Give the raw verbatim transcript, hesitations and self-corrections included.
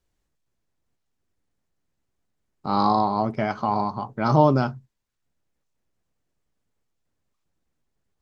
哦，OK，好好好。然后呢？